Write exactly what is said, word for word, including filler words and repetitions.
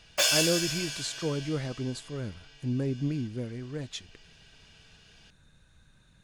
I know that he has destroyed your happiness forever and made me very wretched.